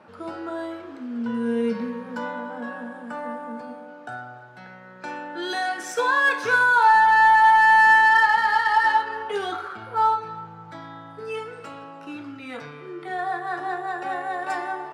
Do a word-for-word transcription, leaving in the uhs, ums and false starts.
có mấy người đưa lệ xóa cho em được không những kỷ niệm đã